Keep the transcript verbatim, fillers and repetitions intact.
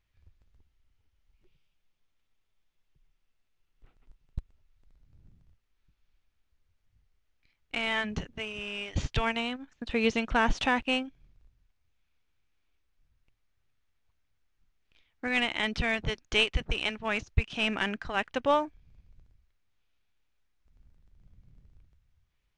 And the store name, since we're using class tracking, we're going to enter the date that the invoice became uncollectible.